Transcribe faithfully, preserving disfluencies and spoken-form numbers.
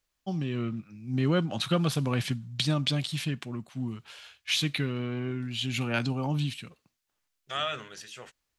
Mais, euh, mais ouais, en tout cas, moi, ça m'aurait fait bien, bien kiffer pour le coup. Euh, Je sais que j'ai- j'aurais adoré en vivre, tu vois. Ah ouais, non, mais c'est sûr.